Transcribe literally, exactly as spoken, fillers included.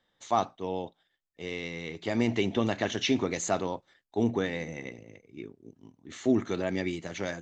fatto eh, chiaramente intorno a calcio a cinque, che è stato comunque il fulcro della mia vita, cioè